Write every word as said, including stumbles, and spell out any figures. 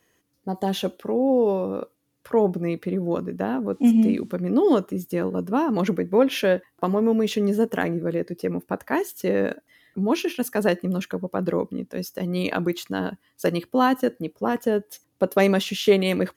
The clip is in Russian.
Наташа, про пробные переводы, да? Вот mm-hmm. ты упомянула, ты сделала два, может быть, больше. По-моему, мы еще не затрагивали эту тему в подкасте. Можешь рассказать немножко поподробнее? То есть они обычно за них платят, не платят? По твоим ощущениям, их